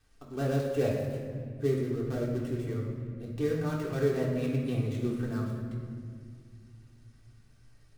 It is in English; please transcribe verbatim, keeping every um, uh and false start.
Let us judge, gravely replied Bertuccio, and dare not to utter that name again as you have pronounced it.